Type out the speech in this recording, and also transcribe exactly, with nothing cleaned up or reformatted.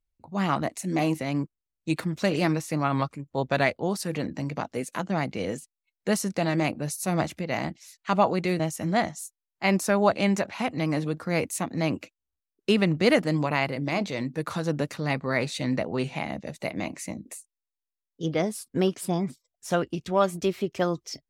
wow, that's amazing. You completely understand what I'm looking for, but I also didn't think about these other ideas. This is going to make this so much better. How about we do this and this? And so what ends up happening is we create something even better than what I had imagined because of the collaboration that we have, if that makes sense. It does make sense. So it was difficult